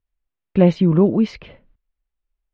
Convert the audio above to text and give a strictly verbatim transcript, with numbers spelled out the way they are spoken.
Glaciologisk